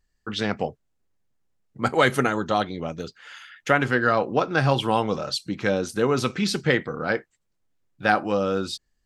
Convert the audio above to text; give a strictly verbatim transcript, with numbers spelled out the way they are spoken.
For example, my wife and I were talking about this, trying to figure out what in the hell's wrong with us, because there was a piece of paper, right, that was